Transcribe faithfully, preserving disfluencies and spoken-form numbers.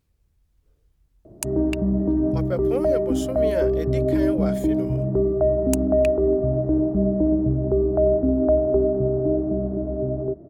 Ɔpɛpɔn yɛ bosome a ɛdi kan wɔ afe no mu.